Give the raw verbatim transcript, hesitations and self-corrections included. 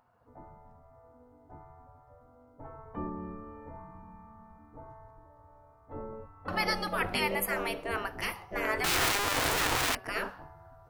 അപ്പോൾ ഇതൊന്ന് പൊട്ടി വരുന്ന സമയത്ത് നമുക്ക് നാല് വെക്കാം.